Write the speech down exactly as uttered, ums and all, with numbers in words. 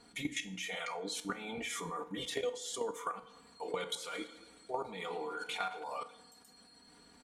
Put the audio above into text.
Distribution channels range from a retail storefront, a website, or a mail order catalog.